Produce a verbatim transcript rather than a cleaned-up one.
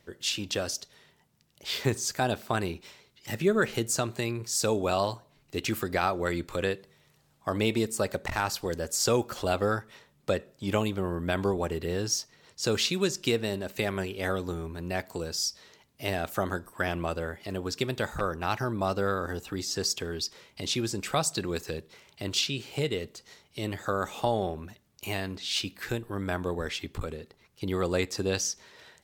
She just, it's kind of funny. Have you ever hid something so well that you forgot where you put it? Or maybe it's like a password that's so clever, but you don't even remember what it is. So she was given a family heirloom, a necklace uh, from her grandmother, and it was given to her, not her mother or her three sisters. And she was entrusted with it, and she hid it in her home, and she couldn't remember where she put it. Can you relate to this?